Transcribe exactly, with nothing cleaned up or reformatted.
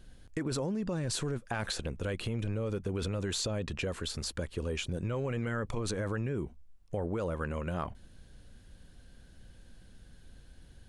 It was only by a sort of accident that I came to know that there was another side to Jefferson's speculation that no one in Mariposa ever knew, or will ever know now.